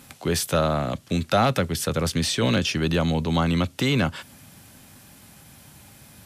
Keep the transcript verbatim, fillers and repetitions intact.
questa puntata, questa trasmissione. Ci vediamo domani mattina.